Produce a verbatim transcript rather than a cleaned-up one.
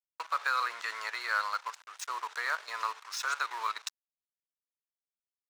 El paper de l'enginyeria en la construcció europea i en el procés de globalització.